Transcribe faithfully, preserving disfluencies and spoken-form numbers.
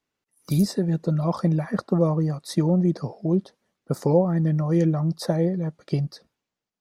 Diese wird danach in leichter Variation wiederholt, bevor eine neue Langzeile beginnt.